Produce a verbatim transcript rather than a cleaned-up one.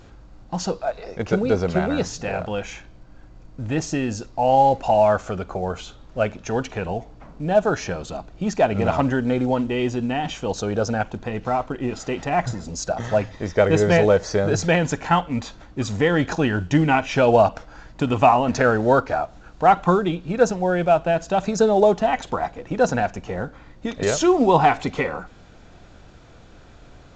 Also, uh, can, a, we, can matter. we establish yeah. this is all par for the course? Like, George Kittle never shows up. He's got to get no. one hundred eighty-one days in Nashville so he doesn't have to pay property, state taxes and stuff. Like, he's got to get his lifts in. This man's accountant is very clear, do not show up to the voluntary workout. Brock Purdy, he doesn't worry about that stuff. He's in a low tax bracket. He doesn't have to care. He yep. soon will have to care.